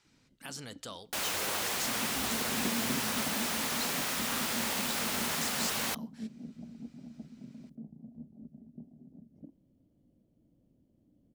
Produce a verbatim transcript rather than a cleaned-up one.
as an adult, still.